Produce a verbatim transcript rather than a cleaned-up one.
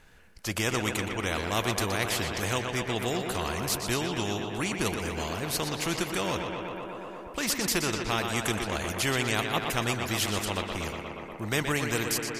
Together we can put our love into action to help people of all kinds build or rebuild their lives on the truth of God. Please consider the part you can play during our upcoming Vision-a-thon appeal, remembering that it's